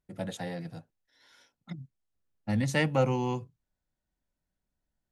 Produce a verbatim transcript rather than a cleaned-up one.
daripada saya gitu. Nah ini saya baru